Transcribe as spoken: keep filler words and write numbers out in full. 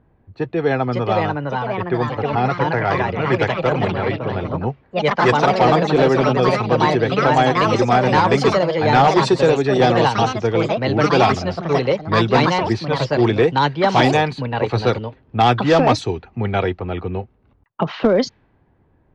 Jet വേണമെന്നതാണ് ഏറ്റവും പ്രധാനപ്പെട്ട കാര്യമെന്ന് വിദഗ്ധർ മുന്നറിയിപ്പ് നൽകുന്നു. എത്ര പണം ചിലവിടുന്നത് സംബന്ധിച്ച് വ്യക്തമായ തീരുമാനമില്ലെങ്കിൽ അനാവശ്യ ചെലവ് ചെയ്യാനുള്ള സാധ്യതകൾ കൂടുതലാണ്. മെൽബൺ ബിസിനസ് സ്കൂളിലെ ഫൈനാൻസ് പ്രൊഫസർ നാദിയ മസൂദ് മുന്നറിയിപ്പ് നൽകുന്നു.